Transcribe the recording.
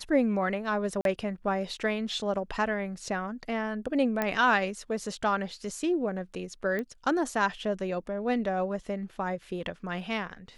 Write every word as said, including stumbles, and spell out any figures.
Spring morning, I was awakened by a strange little pattering sound, and opening my eyes, was astonished to see one of these birds on the sash of the open window within five feet of my hand.